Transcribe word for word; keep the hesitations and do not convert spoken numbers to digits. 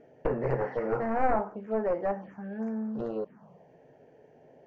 Pendejo, ¿no? No, before the just... Mm. Mm.